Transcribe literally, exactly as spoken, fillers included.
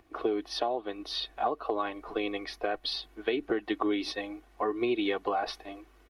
include solvents, alkaline cleaning steps, vapor degreasing, or media blasting.